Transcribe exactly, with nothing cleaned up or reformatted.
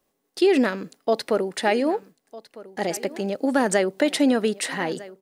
Tiež nám odporúčajú, respektíve uvádzajú pečeňový čaj.